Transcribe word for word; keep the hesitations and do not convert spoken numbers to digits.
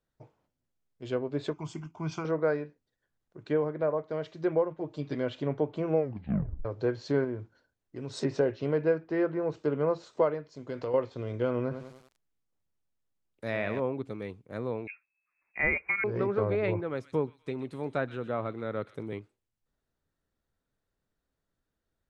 Eu já vou ver se eu consigo começar a jogar ele. Porque o Ragnarok também acho que demora um pouquinho também, acho que ele é um pouquinho longo. Então, deve ser, eu não sei certinho, mas deve ter ali uns pelo menos quarenta, cinquenta horas, se eu não me engano, né? É, é longo também, é longo. Eu não então, joguei ainda, mas pô, tenho muita vontade de jogar o Ragnarok também.